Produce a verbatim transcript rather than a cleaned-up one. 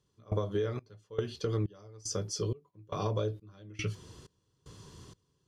aber während der feuchteren Jahreszeit zurück und bearbeiten heimische Pflanzen.